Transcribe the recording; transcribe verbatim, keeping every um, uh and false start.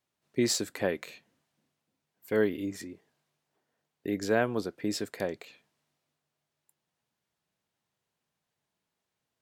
Piece of cake. Very easy. The exam was a piece of cake.